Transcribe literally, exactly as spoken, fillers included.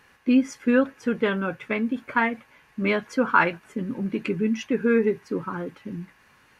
Dies führt zu der Notwendigkeit, mehr zu heizen, um die gewünschte Höhe zu halten.